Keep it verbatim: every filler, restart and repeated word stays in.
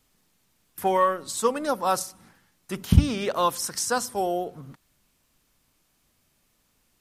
For so many of us, the key of successful